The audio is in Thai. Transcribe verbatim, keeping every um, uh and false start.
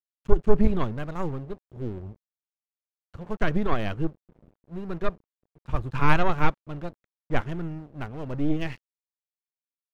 ช่วยช่วยพี่หน่อยได้ไหมเล่ามันก็โอ้โหเขาเข้าใจพี่หน่อยอ่ะคือนี่มันก็ฉากสุดท้ายแล้วครับมันก็อยากให้มันหนังออกมาดีไง